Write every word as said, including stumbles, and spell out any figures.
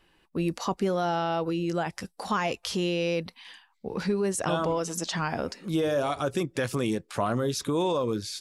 Were you popular? Were you like a quiet kid? Who was Albors um, as a child? Yeah, I think definitely at primary school I was